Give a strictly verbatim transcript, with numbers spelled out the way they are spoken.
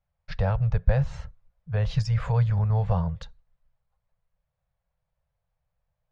sterbende Beth, welche sie vor Juno warnt.